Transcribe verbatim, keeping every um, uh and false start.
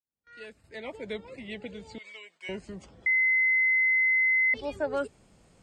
Yes, elle est en train de prier peut-être sur nous deux. Pour savoir